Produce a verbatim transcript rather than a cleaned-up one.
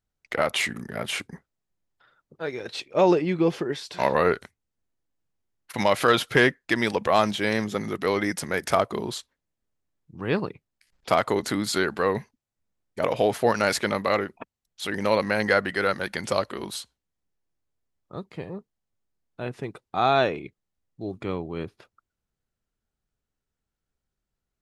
Got you, got you. I got you. I'll let you go first. All right. For my first pick, give me LeBron James and his ability to make tacos. Really? Taco Tuesday, bro. Got a whole Fortnite skin about it. So you know the man gotta be good at making tacos. Okay. I think I will go with